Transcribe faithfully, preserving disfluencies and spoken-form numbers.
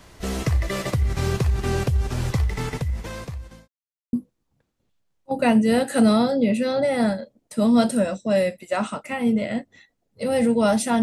我感觉可能女生练臀和腿会比较好看一点，因为如果上